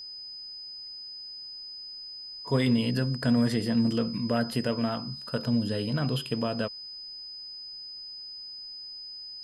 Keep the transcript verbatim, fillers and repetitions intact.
कोई नहीं, जब कन्वर्सेशन मतलब बातचीत अपना खत्म हो जाएगी ना, तो उसके बाद आप